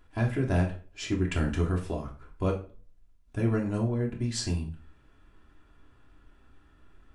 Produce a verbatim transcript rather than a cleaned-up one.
After that she returned to her flock, but they were nowhere to be seen.